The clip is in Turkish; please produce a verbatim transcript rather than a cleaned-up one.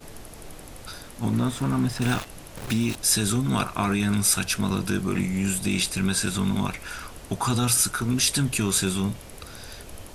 Ondan sonra mesela bir sezon var. Arya'nın saçmaladığı böyle yüz değiştirme sezonu var. O kadar sıkılmıştım ki o sezon.